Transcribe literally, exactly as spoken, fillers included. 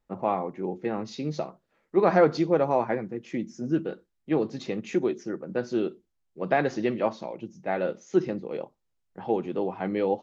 的话，我觉得我非常欣赏。如果还有机会的话，我还想再去一次日本，因为我之前去过一次日本，但是我待的时间比较少，就只待了四天左右。然后我觉得我还没有